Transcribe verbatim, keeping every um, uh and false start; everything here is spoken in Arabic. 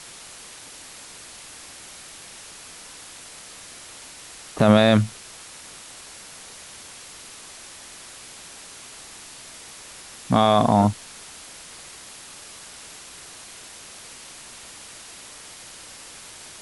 تمام. اه اه.